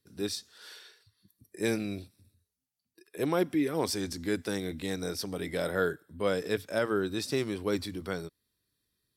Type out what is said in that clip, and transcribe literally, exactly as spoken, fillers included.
This and it might be. I don't say it's a good thing again that somebody got hurt, but if ever, this team is way too dependent.